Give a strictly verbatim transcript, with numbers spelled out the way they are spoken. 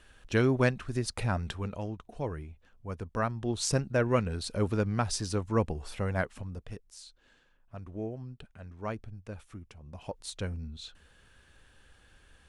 Joe went with his can to an old quarry where the brambles sent their runners over the masses of rubble thrown out from the pits, and warmed and ripened their fruit on the hot stones.